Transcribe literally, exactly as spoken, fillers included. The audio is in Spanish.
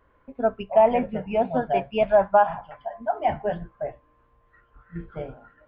Tropicales lluviosos de tierras bajas. No me acuerdo, pero dice